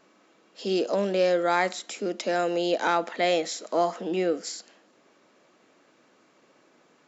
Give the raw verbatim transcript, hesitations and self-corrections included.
He only writes to tell me our plans of news.